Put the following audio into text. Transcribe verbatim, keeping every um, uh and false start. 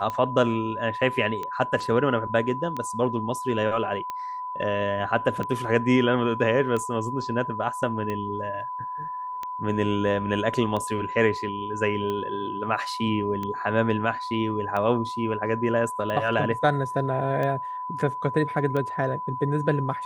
افضل، انا شايف يعني حتى الشاورما انا بحبها جدا، بس برضو المصري لا يعلى عليه. آه، حتى الفتوش والحاجات دي اللي انا ما دقتهاش، بس ما اظنش انها تبقى احسن من ال من ال من الاكل المصري والحرش ال- زي ال- المحشي والحمام المحشي والحواوشي والحاجات دي، لا يا اسطى لا طب يعلى طب عليه. استنى استنى، آه، انت فكرتني بحاجه دلوقتي حالا بالنسبه للمحشي.